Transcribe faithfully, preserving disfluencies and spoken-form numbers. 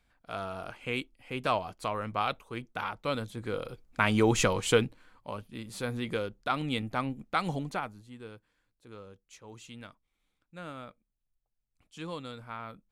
呃黑黑道啊找人把他腿打断的这个奶油小生哦，也算是一个当年当当红炸子鸡的这个球星啊。那之后呢，他